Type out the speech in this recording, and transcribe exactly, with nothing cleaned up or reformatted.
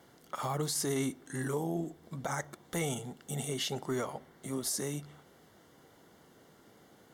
How to say low back pain in Haitian Creole? You will say